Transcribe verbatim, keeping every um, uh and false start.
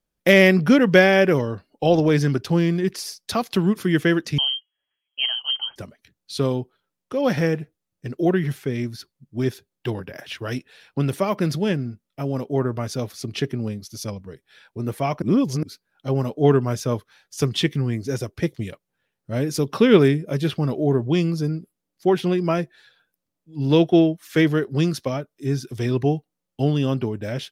And good or bad, or all the ways in between, it's tough to root for your favorite team. Stomach. So go ahead and order your faves with DoorDash, right? When the Falcons win, I want to order myself some chicken wings to celebrate. When the Falcons lose, I want to order myself some chicken wings as a pick-me-up, right? So clearly, I just want to order wings, and fortunately, my local favorite wing spot is available only on DoorDash.